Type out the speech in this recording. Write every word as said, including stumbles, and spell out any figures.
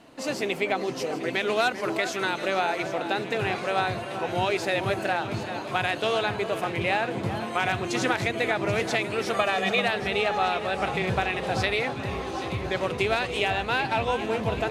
Eso significa mucho, en primer lugar porque es una prueba importante, una prueba como hoy se demuestra para todo el ámbito familiar, para muchísima gente que aprovecha incluso para venir a Almería para poder participar en esta serie deportiva y además algo muy importante.